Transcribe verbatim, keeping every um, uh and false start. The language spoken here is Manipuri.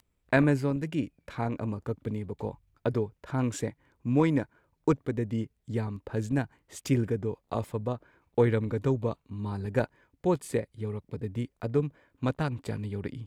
ꯑꯦꯃꯥꯖꯣꯟꯗꯒꯤ ꯊꯥꯡ ꯑꯃ ꯀꯛꯄꯅꯦꯕꯀꯣ ꯑꯗꯣ ꯊꯥꯡꯁꯦ ꯃꯣꯏꯅ ꯎꯠꯄꯗꯗꯤ ꯌꯥꯝ ꯐꯖꯅ ꯁ꯭ꯇꯤꯜꯒꯗꯣ ꯑꯐꯕ ꯑꯣꯏꯔꯝꯒꯗꯧꯕ ꯃꯥꯜꯂꯒ ꯄꯣꯠꯁꯦ ꯌꯧꯔꯛꯄꯗꯗꯤ ꯑꯗꯨꯝ ꯃꯇꯥꯡ ꯆꯥꯅ ꯌꯧꯔꯛꯏ꯫